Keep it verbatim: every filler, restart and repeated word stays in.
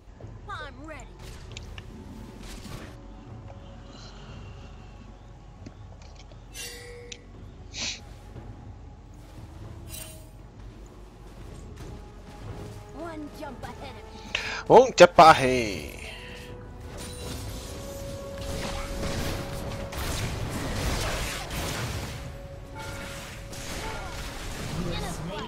I'm ready. One jump ahead of me. Un chapaje.